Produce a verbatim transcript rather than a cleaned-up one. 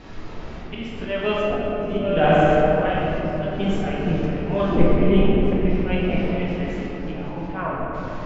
These travels accompany us while stuck inside is the most fulfilling, satisfying experiences in our town.